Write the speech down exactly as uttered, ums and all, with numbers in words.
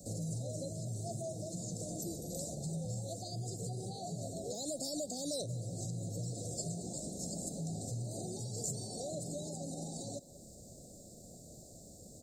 Thale Thale Thale